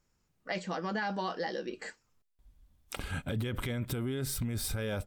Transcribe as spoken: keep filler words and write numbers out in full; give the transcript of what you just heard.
egyharmadába lelövik. Egyébként Will Smith helyett